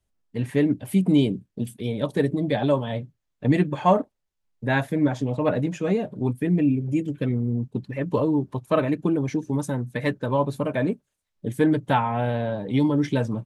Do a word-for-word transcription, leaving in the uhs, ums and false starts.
الفيلم فيه اتنين، الف... يعني اكتر اتنين بيعلقوا معايا. امير البحار ده فيلم عشان يعتبر قديم شويه، والفيلم الجديد وكان كنت بحبه قوي وبتفرج عليه كل ما اشوفه مثلا في حته بقعد اتفرج عليه. الفيلم بتاع آه، يوم ملوش لازمه.